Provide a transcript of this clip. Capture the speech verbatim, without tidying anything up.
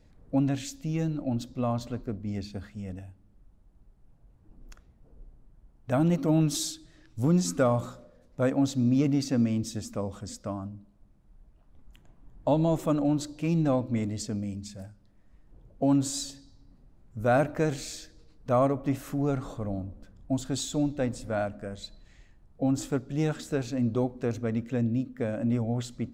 Ondersteun ons plaaslike besighede. Dan het ons Woensdag by ons mediese mense stil gestaan. Almal van ons ken dalk mediese mense. Ons werkers daar op die voorgrond, ons gesondheidswerkers, ons verpleegsters en dokters by die klinieke, in die hospitale,